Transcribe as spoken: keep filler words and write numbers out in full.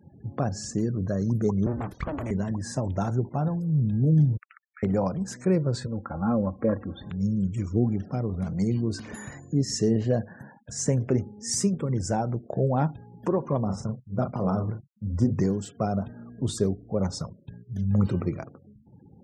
um parceiro da I B N U, uma comunidade saudável para um mundo melhor. Inscreva-se no canal, aperte o sininho, divulgue para os amigos e seja sempre sintonizado com a proclamação da palavra de Deus para o seu coração. Muito obrigado.